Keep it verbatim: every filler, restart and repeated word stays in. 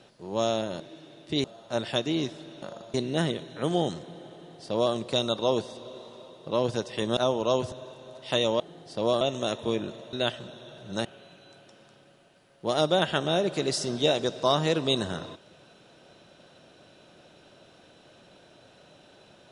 وفي الحديث النهي عموم، سواء كان الروث روثة حمار أو روث حيوان، سواء مأكل لحم. وأباح مالك الاستنجاء بالطاهر منها.